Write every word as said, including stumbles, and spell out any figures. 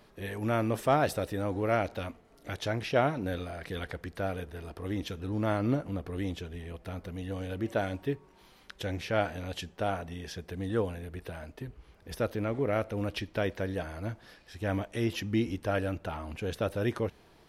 E un anno fa è stata inaugurata a Changsha, nella, che è la capitale della provincia dell'Hunan, una provincia di ottanta milioni di abitanti. Changsha è una città di sette milioni di abitanti. È stata inaugurata una città italiana, si chiama H B Italian Town, cioè è stata ricor-